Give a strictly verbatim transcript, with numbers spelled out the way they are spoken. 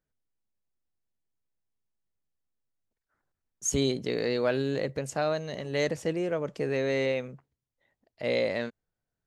Sí, yo igual he pensado en, en leer ese libro porque debe, eh,